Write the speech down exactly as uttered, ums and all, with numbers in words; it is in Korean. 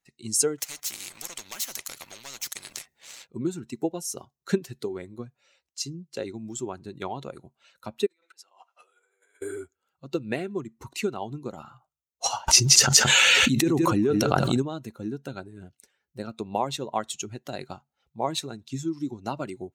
인서트 했지. 뭐라도 마셔야 될까? 이거 목마르 죽겠는데. 음료수를 띡 뽑았어. 근데 또 웬걸? 진짜 이건 무슨 완전 영화도 아니고 갑자기 옆에서 어떤 메모리 푹 튀어나오는 거라. 와 진짜, 진짜. 이대로, 이대로 걸렸다가 걸렸다가 이놈한테 걸렸다가는 내가 또 마셜 아트 좀 했다 애가. 마셜한 기술이고 나발이고